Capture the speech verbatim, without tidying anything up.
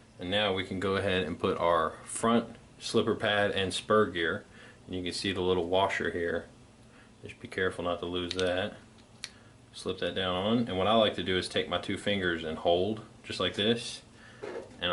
And now we can go ahead and put our front slipper pad and spur gear. And you can see the little washer here. Just be careful not to lose that. Slip that down on. And what I like to do is take my two fingers and hold just like this.